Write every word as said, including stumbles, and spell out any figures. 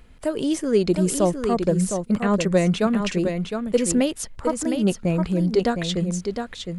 So easily did he solve problems in algebra and geometry that his mates promptly nicknamed him Deductions.